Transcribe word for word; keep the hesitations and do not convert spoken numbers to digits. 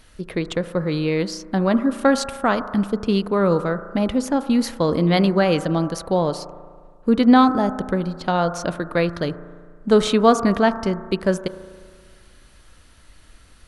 the creature for her years, and when her first fright and fatigue were over, made herself useful in many ways among the squaws, who did not let the pretty child suffer greatly, though she was neglected because they